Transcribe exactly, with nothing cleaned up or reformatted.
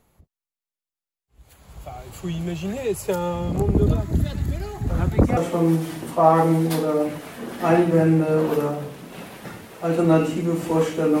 Enfin, il faut imaginer, c'est un monde nomade. Habe ich ja schon Fragen oder Einwände oder alternative Vorstellungen.